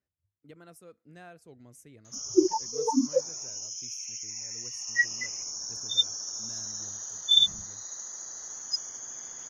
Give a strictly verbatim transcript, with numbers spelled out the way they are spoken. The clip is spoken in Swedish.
Ja, men alltså, när såg man senast? Man, man har ju sett såhär att Disney-filmer eller Western-filmer, det står såhär, man wanted,